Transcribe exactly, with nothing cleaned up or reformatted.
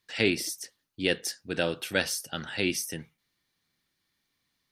Haste, yet without rest and hasting.